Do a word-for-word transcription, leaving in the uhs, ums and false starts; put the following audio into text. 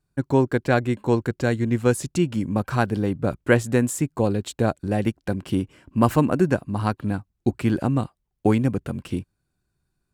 ꯀꯣꯜꯀꯇꯥꯒꯤ ꯀꯣꯜꯀꯇꯥ ꯌꯨꯅꯤꯚꯔꯁꯤꯇꯤꯒꯤ ꯃꯈꯥꯗ ꯂꯩꯕ ꯄ꯭ꯔꯦꯁꯤꯗꯦꯟꯁꯤ ꯀꯣꯂꯦꯖꯇ ꯂꯥꯏꯔꯤꯛ ꯇꯝꯈꯤ꯫ ꯃꯐꯝ ꯑꯗꯨꯗ ꯃꯍꯥꯛꯅ ꯎꯀꯤꯜ ꯑꯃ ꯑꯣꯏꯅꯕ ꯇꯝꯈꯤ꯫